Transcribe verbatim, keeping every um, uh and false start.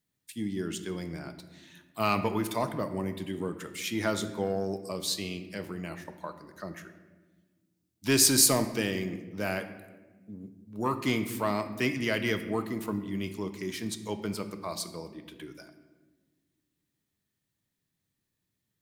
few years doing that. Uh, but we've talked about wanting to do road trips. She has a goal of seeing every national park in the country. This is something that working from, the, the idea of working from unique locations opens up the possibility to do that.